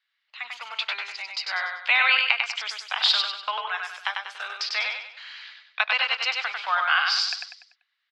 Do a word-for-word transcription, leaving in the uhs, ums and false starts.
Thanks so much for listening to our very extra special bonus episode today. A bit of a different format.